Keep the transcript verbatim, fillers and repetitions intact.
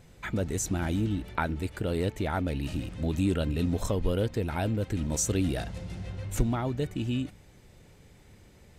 أحمد إسماعيل عن ذكريات عمله مديرا للمخابرات العامة المصرية، ثم عودته